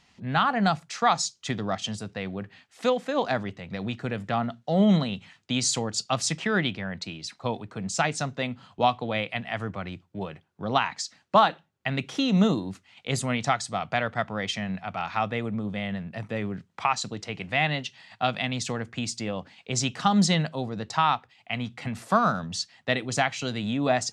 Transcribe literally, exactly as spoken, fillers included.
not enough trust to the Russians that they would fulfill everything, that we could have done only these sorts of security guarantees. Quote, we couldn't cite something, walk away, and everybody would relax. But, and the key move is when he talks about better preparation, about how they would move in and, and they would possibly take advantage of any sort of peace deal, is he comes in over the top and he confirms that it was actually the U S